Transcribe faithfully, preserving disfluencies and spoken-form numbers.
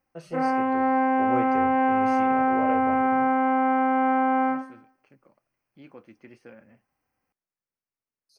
しんすけと覚えてる エムシー のお笑い番組の。この人結構いいこと言ってる人だよね。